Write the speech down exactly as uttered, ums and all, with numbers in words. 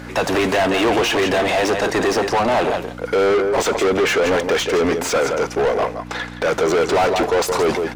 Tehát védelmi, jogos védelmi helyzetet idézett volna elő? Az a kérdés, hogy a nagy testvér mit szeretett volna. Tehát ezért látjuk azt, hogy